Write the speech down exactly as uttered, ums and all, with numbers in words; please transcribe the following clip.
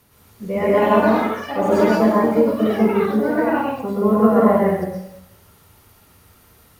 Berehala, horrexegatik jotzen dituzte morro ederrez.